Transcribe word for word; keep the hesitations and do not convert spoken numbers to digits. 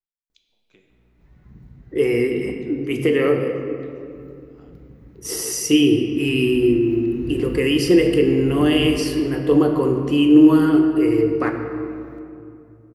Ok. Eh, ¿viste? Lo- sí, y, y lo que dicen es que no es una toma continua, eh,